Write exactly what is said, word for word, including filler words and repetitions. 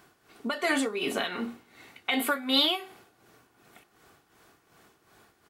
but there's a reason. And for me,